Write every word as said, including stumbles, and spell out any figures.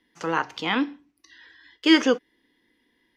nastolatkiem, kiedy tylko